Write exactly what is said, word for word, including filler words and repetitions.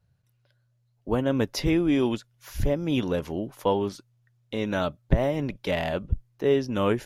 When a material's Fermi level falls in a band gap, there is no